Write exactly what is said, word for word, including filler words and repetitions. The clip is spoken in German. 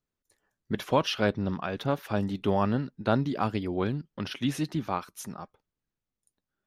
Mit fortschreitendem Alter fallen die Dornen, dann die Areolen und schließlich die Warzen ab.